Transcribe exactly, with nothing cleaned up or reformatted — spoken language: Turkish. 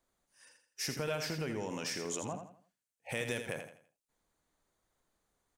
Şüpheler şurada yoğunlaşıyor o zaman. H D P.